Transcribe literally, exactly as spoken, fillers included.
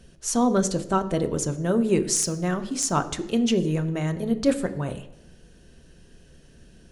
Saul must have thought that it was of no use, so now he sought to injure the young man in a different way.